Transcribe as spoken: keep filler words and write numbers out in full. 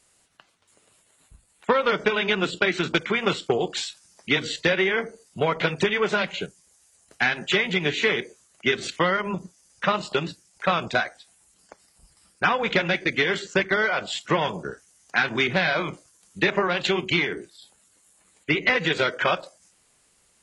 Further filling in the spaces between the spokes gives steadier, more continuous action, and changing the shape gives firm, constant contact. Now we can make the gears thicker and stronger, and we have differential gears. The edges are cut